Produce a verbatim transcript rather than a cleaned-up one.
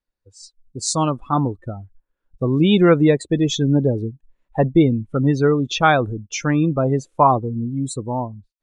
the son of Hamilcar, the leader of the expedition in the desert, had been, from his early childhood, trained by his father in the use of arms.